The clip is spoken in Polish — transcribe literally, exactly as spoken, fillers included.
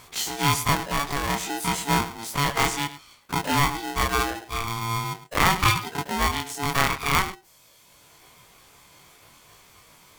trzydziesta rocznicy świąt z okazji